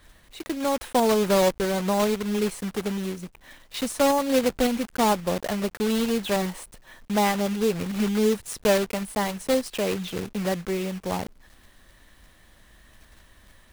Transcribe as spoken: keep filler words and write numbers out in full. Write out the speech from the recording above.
She could not follow the opera, nor even listen to the music. She saw only the painted cardboard and the queerly dressed men and women who moved, spoke, and sang so strangely in that brilliant light.